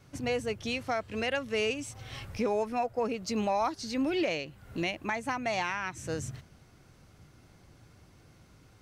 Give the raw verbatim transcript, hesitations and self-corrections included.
Esse mês aqui foi a primeira vez que houve um ocorrido de morte de mulher, né? Mas ameaças,